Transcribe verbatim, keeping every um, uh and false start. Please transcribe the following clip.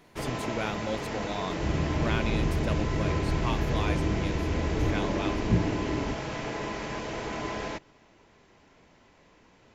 Since you out multiple on, grounding into double plays, pop flies in the infield, shallow out.